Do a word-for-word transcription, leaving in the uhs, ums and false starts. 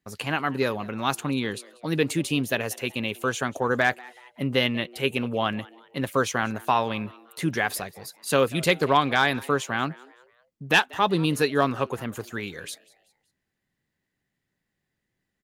I cannot remember the other one, but in the last twenty years, only been two teams that has taken a first-round quarterback and then taken one in the first round in the following two draft cycles. So if you take the wrong guy in the first round, that probably means that you're on the hook with him for three years.